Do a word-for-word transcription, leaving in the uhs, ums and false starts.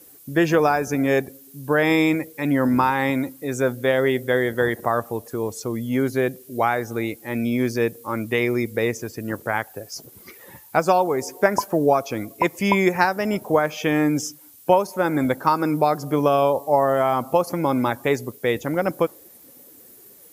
visualizing it, brain and your mind is a very, very, very powerful tool. So use it wisely and use it on a daily basis in your practice. As always, thanks for watching. If you have any questions, post them in the comment box below or uh, post them on my Facebook page. I'm going to put